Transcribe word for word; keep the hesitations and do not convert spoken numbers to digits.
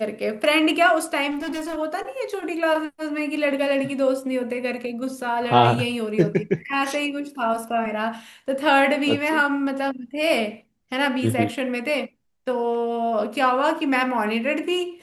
करके फ्रेंड क्या उस टाइम तो जैसे होता नहीं है छोटी क्लासेस में कि लड़का लड़की दोस्त नहीं होते करके गुस्सा लड़ाई हाँ। यही हो रही होती है, ऐसे ही कुछ था उसका मेरा। तो थर्ड बी में अच्छा। हम मतलब थे, है ना, बी हम्म। सेक्शन में थे। तो क्या हुआ कि मैं मॉनिटर थी,